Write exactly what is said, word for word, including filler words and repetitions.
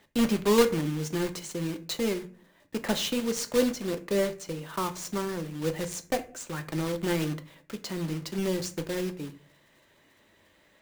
Edie Boardman was noticing it too, because she was squinting at Gertie, half smiling, with her specs like an old maid, pretending to nurse the baby.